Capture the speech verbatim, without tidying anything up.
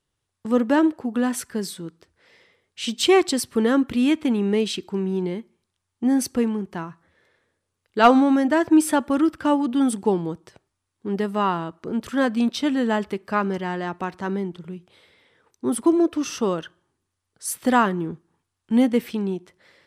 Vorbeam cu glas căzut și ceea ce spuneam prietenii mei și cu mine ne înspăimânta. La un moment dat mi s-a părut că aud un zgomot, undeva într-una din celelalte camere ale apartamentului. Un zgomot ușor, straniu, nedefinit.